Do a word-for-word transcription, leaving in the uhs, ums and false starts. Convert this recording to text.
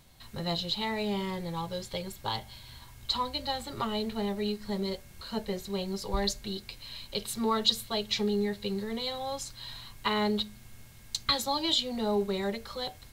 I'm a vegetarian and all those things, but Tongan doesn't mind whenever you clip, it, clip his wings or his beak. It's more just like trimming your fingernails, and as long as you know where to clip